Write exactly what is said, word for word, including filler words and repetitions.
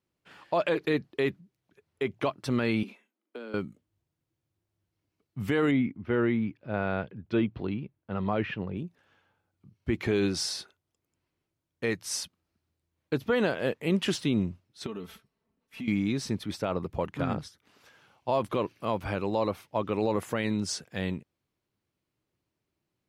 Oh, it, it it it got to me uh, very very uh, deeply and emotionally because it's it's been an interesting sort of few years since we started the podcast. Mm. I've got I've had a lot of I've got a lot of friends and